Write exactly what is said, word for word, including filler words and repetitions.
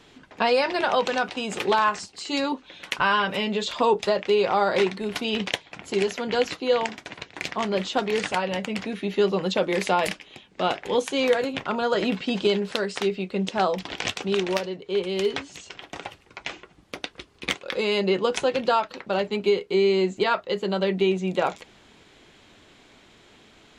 I am going to open up these last two um, and just hope that they are a Goofy. See, this one does feel on the chubbier side, and I think Goofy feels on the chubbier side. But we'll see. Ready? I'm going to let you peek in first, see if you can tell me what it is. And it looks like a duck, but I think it is, yep, it's another Daisy Duck.